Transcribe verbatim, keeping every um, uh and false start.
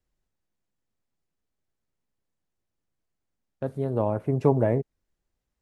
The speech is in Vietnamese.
Tất nhiên rồi, phim chung đấy.